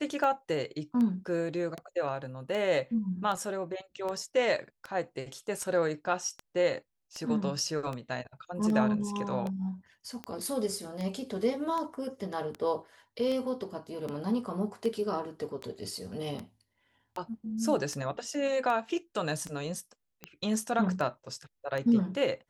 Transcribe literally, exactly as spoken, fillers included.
的があって行うん、く留学ではあるので、うん、まあそれを勉強して帰ってきて、それを活かして仕うん。事をしようみたいな感じであるんですけあど、あ、そっか、そうですよね。きっとデンマークってなると、英語とかっていうよりも何か目的があるってことですよね。あ、うん、そうですね。私がフィットネスのインスト、インストラクタうん、ーとして働いてうん、いて、